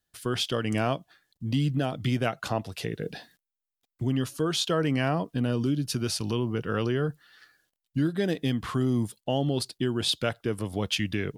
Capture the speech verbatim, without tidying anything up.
first starting out need not be that complicated. When you're first starting out, and I alluded to this a little bit earlier, you're going to improve almost irrespective of what you do.